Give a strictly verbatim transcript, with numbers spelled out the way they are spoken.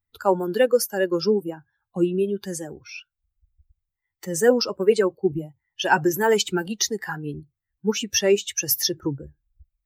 spotkał mądrego starego żółwia o imieniu Tezeusz. Tezeusz opowiedział Kubie, że aby znaleźć magiczny kamień, musi przejść przez trzy próby.